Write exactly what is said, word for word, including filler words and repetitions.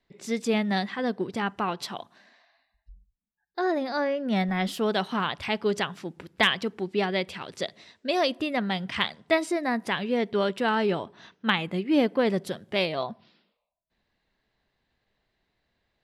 之间呢，它的股价报酬二零二一年来说的话，台股涨幅不大，就不必要再调整，没有一定的门槛，但是呢涨越多就要有买的越贵的准备哦。